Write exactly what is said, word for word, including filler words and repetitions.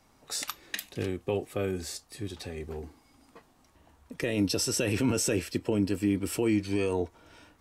to bolt those to the table. Again, just to say from a safety point of view, before you drill,